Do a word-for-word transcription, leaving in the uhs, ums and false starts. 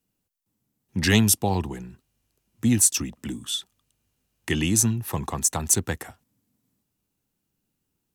James Baldwin, Beale Street Blues. Gelesen von Constanze Becker.